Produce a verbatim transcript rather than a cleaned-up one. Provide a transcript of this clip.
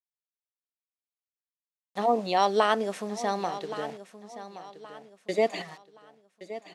然后你要拉那个风箱嘛，对不对？直接弹，直接弹。